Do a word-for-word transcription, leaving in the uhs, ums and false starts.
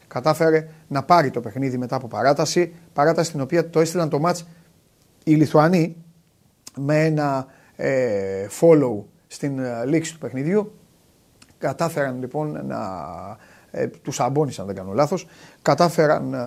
κατάφερε να πάρει το παιχνίδι μετά από παράταση. Παράταση στην οποία το έστειλαν το μάτς οι Λιθουανοί με ένα ε, follow στην ε, λήξη του παιχνιδιού. Κατάφεραν λοιπόν να. Ε, τους αμπώνησαν, δεν κάνω λάθος. Κατάφεραν